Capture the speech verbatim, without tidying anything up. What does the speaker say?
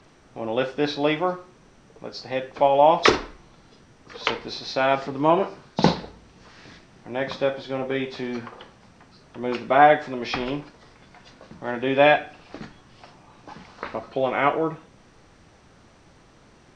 I'm going to lift this lever, lets the head fall off. Set this aside for the moment. Our next step is going to be to remove the bag from the machine. We're going to do that by pulling outward.